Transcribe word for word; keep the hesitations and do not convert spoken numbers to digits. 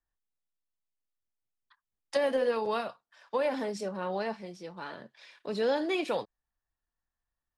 对对对，我我也很喜欢我也很喜欢。我觉得那种